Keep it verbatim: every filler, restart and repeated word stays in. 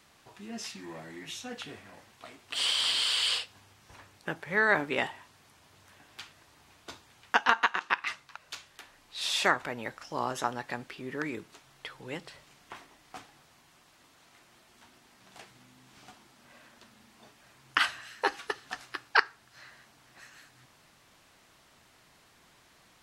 Yes, you are. You're such a help. The pair of you. Ah, ah, ah, ah. Sharpen your claws on the computer, you twit.